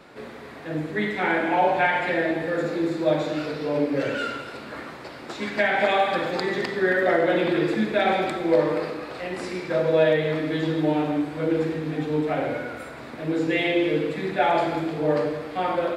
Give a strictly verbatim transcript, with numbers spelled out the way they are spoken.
and three-time All Pac ten first team selection for the Golden Bears. She capped off her collegiate career by winning the two thousand four N C double A Division one Women's Individual title, and was named the two thousand four Honda